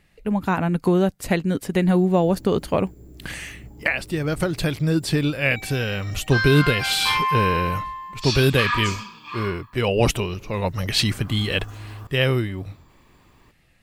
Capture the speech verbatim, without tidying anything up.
Demokraterne gået og talt ned til den her uge var overstået, tror du? Ja, altså, de har i hvert fald talt ned til, at øh, Storbededags, øh, Storbededag blev, øh, blev overstået, tror jeg godt, man kan sige, fordi at det er jo, jo